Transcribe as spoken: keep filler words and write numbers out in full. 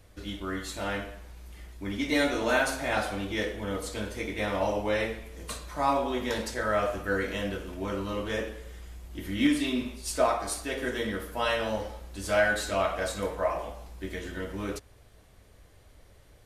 deeper each time. When you get down to the last pass, when you get when it's going to take it down all the way, it's probably going to tear out the very end of the wood a little bit. If you're using stock that's thicker than your final desired stock, that's no problem because you're going to glue it